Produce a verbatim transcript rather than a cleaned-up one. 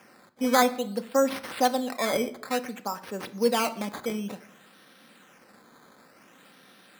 He rifled the first seven or eight cartridge boxes without much danger.